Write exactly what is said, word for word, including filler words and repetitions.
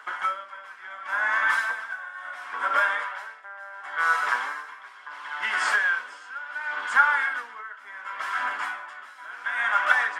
He said, son, I'm tired of working. And man, I'm glad